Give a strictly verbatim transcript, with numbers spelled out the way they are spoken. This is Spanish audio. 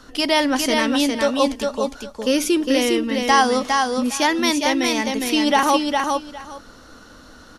Requiere almacenamiento, almacenamiento óptico, óptico, que es implementado, que es implementado inicialmente, inicialmente mediante fibras ópticas